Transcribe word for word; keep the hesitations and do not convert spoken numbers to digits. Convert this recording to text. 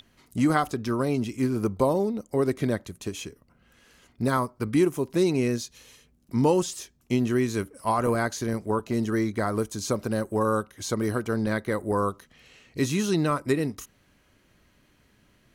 You have to derange either the bone or the connective tissue. Now, the beautiful thing is most injuries of auto accident, work injury, guy lifted something at work, somebody hurt their neck at work, is usually not, they didn't